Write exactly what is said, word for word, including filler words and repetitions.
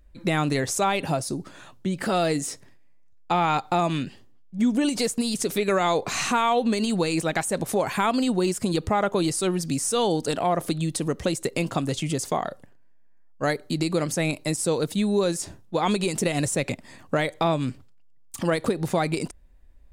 down their side hustle, because uh, um, you really just need to figure out how many ways, like I said before, how many ways can your product or your service be sold in order for you to replace the income that you just fired, right? You dig what I'm saying? And so if you was, well, I'm gonna get into that in a second, right? Um, right quick before I get into